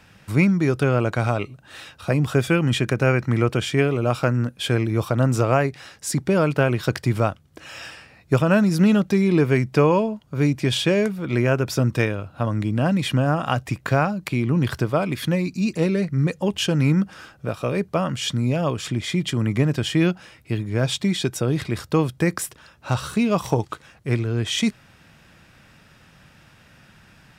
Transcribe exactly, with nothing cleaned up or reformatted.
טובים ביותר על הקהל. חיים חפר, מי שכתב את מילות השיר ללחן של יוחנן זרעי, סיפר על תהליך הכתיבה. יוחנן הזמין אותי לביתו והתיישב ליד הפסנתר. המנגינה נשמעה עתיקה כאילו נכתבה לפני אי אלה מאות שנים, ואחרי פעם שנייה או שלישית שהוא ניגן את השיר, הרגשתי שצריך לכתוב טקסט הכי רחוק אל ראשית